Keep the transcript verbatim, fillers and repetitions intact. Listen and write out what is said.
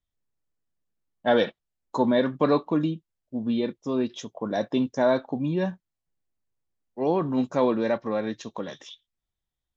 A ver, comer brócoli cubierto de chocolate en cada comida o nunca volver a probar el chocolate.